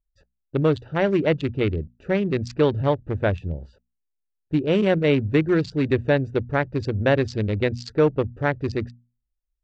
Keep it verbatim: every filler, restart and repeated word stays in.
the most highly educated, trained and skilled health professionals. The A M A vigorously defends the practice of medicine against scope of practice